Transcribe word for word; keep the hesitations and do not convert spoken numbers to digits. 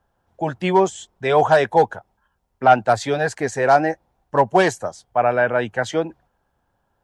cultivos de hoja de coca, plantaciones que serán propuestas para la erradicación